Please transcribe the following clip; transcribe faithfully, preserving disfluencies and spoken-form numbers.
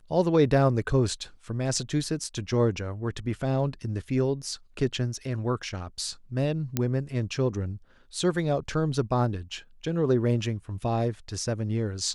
all the way down the coast from Massachusetts to Georgia were to be found in the fields, kitchens, and workshops, men, women, and children, serving out terms of bondage, generally ranging from five to seven years.